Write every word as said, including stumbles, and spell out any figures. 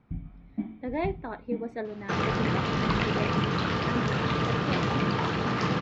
The guy thought he was a lunatic in Washington today, and he succeeded.